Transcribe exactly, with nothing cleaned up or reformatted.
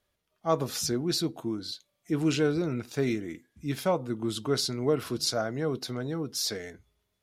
Aḍebsi wis ukuẓ, "Ibujaden n tayri", yeffeɣ-d deg useggas n walef u tesεemya u tmanya u tesεin.